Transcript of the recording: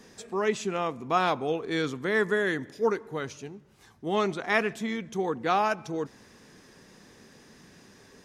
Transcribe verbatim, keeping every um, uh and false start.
Inspiration of the Bible is a very, very important question. One's attitude toward God, toward